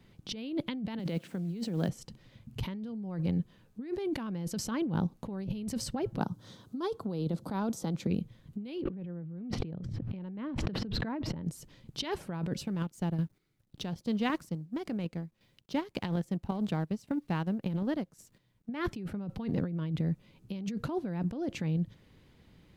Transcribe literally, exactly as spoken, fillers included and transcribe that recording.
Jane and Benedict from Userlist, Kendall Morgan, Ruben Gomez of Signwell, Corey Haynes of Swipewell, Mike Wade of Crowd Sentry, Nate Ritter of Roomsteals, Anna Mast of SubscribeSense, Jeff Roberts from Outseta, Justin Jackson, Mega Maker, Jack Ellis and Paul Jarvis from Fathom Analytics, Matthew from Appointment Reminder, Andrew Culver at Bullet Train,